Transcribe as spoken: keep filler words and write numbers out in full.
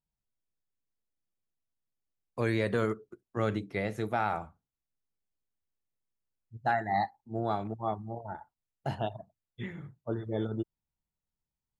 โอลิเวียโดโรดิเกสหรือเปล่าไม่ได้แล้วมั่วมั่วมั่วโอลิเวียโรดิ